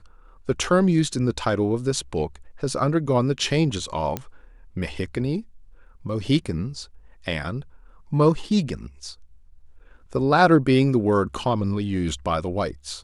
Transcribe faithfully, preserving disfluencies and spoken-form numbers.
The term used in the title of this book has undergone the changes of Mexicani, Mohicans, and Mohegans, the latter being the word commonly used by the whites.